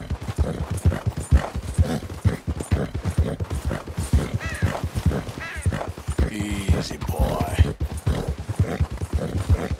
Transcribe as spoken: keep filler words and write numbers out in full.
Easy boy.